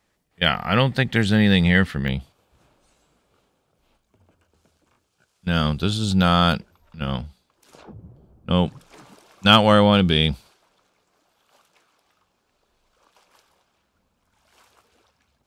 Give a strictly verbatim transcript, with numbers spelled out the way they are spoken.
Yeah, I don't think there's anything here for me. No, this is not... No. Nope. Not where I want to be.